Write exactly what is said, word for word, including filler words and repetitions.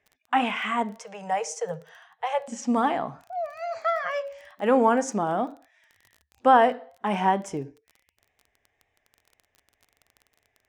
I had to be nice to them. I had to smile. Hi. I don't want to smile, but I had to.